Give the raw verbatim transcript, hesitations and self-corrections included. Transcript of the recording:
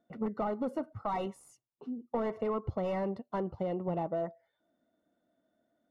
regardless of price or if they were planned, unplanned, whatever,